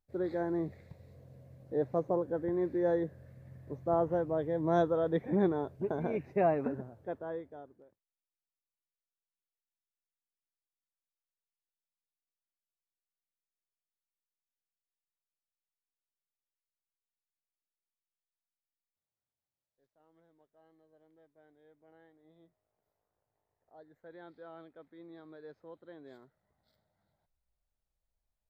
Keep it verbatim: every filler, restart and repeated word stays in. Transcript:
तरीका नहीं ये फसल कटी नहीं थी आई उस्ताद साहब आके मैं जरा दिखने ना क्या है बता कटाई करते सामने मकान नजर आंदे पैन ये बनाए नहीं अज सरियां त्यान कपीनियां मेरे सोतरे दियां